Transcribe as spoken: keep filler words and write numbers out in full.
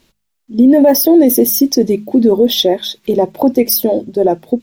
L'innovation nécessite des coûts de recherche et la protection de la propriété.